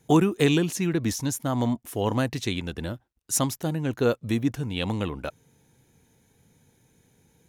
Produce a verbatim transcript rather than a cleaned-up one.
ഒരു എൽഎൽസിയുടെ ബിസിനസ് നാമം ഫോർമാറ്റ് ചെയ്യുന്നതിന് സംസ്ഥാനങ്ങൾക്ക് വിവിധ നിയമങ്ങളുണ്ട്.